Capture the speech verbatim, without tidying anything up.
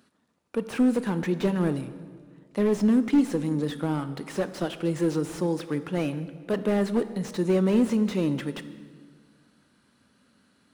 but through the country generally. There is no piece of English ground, except such places as Salisbury Plain, but bears witness to the amazing change which